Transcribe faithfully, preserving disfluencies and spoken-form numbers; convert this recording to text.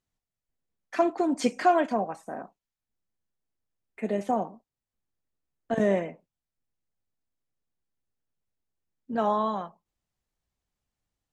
칸쿤 직항을 타고 갔어요. 그래서 네. 아.